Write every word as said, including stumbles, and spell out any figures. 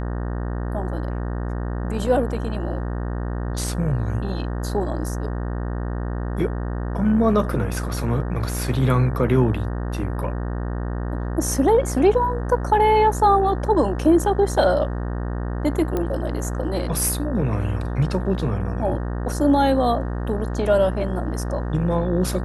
なんかね、ビジュアル的にもそうなんや。いい、そうなんですよ。いや、あんまなくないですか、そのなんかスリランカ料理っていうか。スリ、スリランカカレー屋さんは多分検索したら出てくるんじゃないですかね。あ、そうなんや。見たことないな。でもお住まいはどちららへんなんですか？今、大阪